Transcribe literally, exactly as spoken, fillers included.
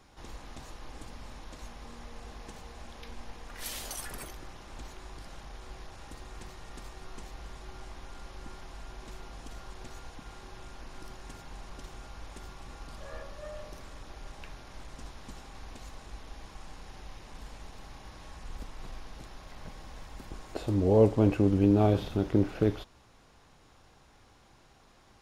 Some workbench would be nice, I can fix.